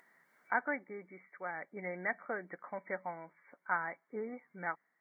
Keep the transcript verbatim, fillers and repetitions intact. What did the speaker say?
Agrégé d'histoire, il est maître de conférences à Aix-Marseille.